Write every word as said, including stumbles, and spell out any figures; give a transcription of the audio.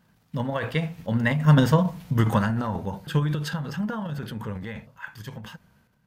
넘어갈 게 없네 하면서 물건 안 나오고 저희도 참 상담하면서 좀 그런 게 아, 무조건 파